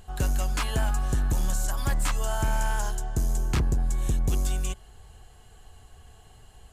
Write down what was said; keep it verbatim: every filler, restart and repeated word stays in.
Kakamila kumasamatiwa